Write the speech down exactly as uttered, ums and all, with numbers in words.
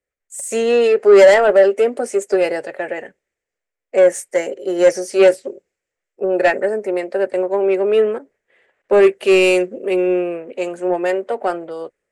Si pudiera devolver el tiempo, sí estudiaría otra carrera. Este, y eso sí es un gran resentimiento que tengo conmigo misma, porque en, en su momento, cuando